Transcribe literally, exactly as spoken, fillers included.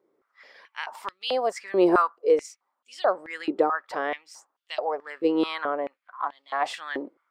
Uh, for me, what's giving me hope is these are really dark times that we're living in on a, on a national and